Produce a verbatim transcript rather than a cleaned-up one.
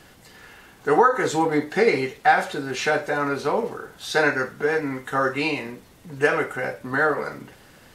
The workers will be paid after the shutdown is over. Senator Ben Cardin, Democrat, Maryland,